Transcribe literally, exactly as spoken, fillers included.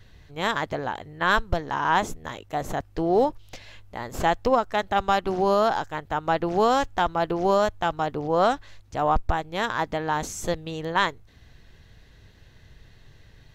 Ya, adalah enam belas naikkan satu. Dan satu akan tambah dua, akan tambah dua, tambah dua, tambah dua. Jawapannya adalah sembilan.